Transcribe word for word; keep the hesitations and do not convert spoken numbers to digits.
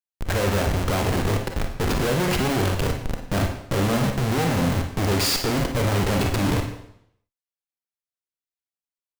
paragraph of gobbledygook. But whoever came like it, now, a woman is a state of identity.